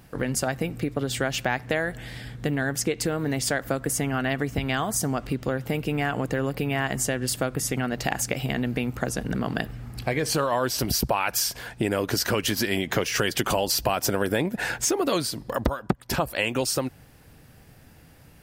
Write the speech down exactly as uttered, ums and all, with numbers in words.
And so I think people just rush back there. The nerves get to them, and they start focusing on everything else and what people are thinking at, what they're looking at, instead of just focusing on the task at hand and being present in the moment. I guess there are some spots, you know, because coaches, and Coach Tracer calls spots and everything. Some of those are tough angles. Some